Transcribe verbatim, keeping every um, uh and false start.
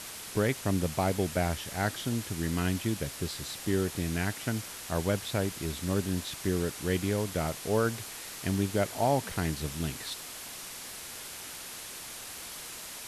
Break from the Bible Bash action to remind you that this is Spirit in Action. Our website is northern spirit radio dot org, and we've got all kinds of links